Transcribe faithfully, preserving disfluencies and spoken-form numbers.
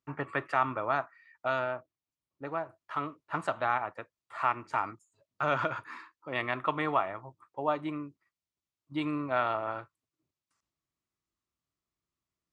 มันเป็นประจำแบบว่าเอ่อเรียกว่าทั้งทั้งสัปดาห์อาจจะทานสามเอออย่างงั้นก็ไม่ไหวเพราะเพราะว่ายิ่งยิ่งเอ่อ